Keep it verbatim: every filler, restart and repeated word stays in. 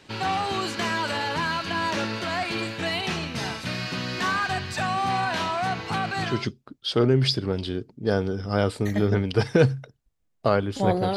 Knows now that I'm not a plaything, not a toy or a puppet. Çocuk söylemiştir bence yani hayatının bir döneminde ailesine karşı. Vallahi